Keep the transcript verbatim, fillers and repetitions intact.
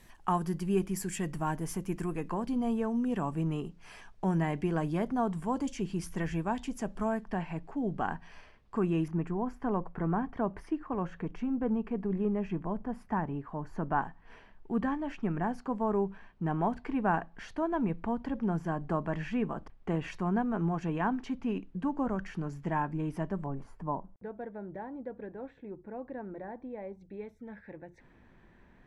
a od dvije tisuće dvadeset druge. godine je u mirovini. Ona je bila jedna od vodećih istraživačica projekta Hekuba, koji je između ostalog promatrao psihološke čimbenike duljine života starijih osoba. U današnjem razgovoru nam otkriva što nam je potrebno za dobar život, te što nam može jamčiti dugoročno zdravlje i zadovoljstvo. Dobar vam dan i dobrodošli u program Radija S B S na hrvatskom.